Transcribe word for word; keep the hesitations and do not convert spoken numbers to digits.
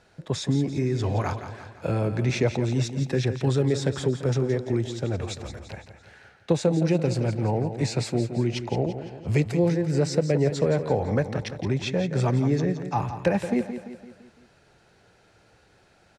To smí i zhora, když jako zjistíte, že po zemi se k soupeřově kuličce nedostanete. To se můžete zvednout i se svou kuličkou, vytvořit ze sebe něco jako metač kuliček, zamířit a trefit